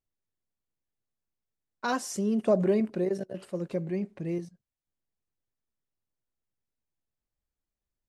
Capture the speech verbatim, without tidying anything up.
Ah, sim, tu abriu a empresa, né? Tu falou que abriu a empresa.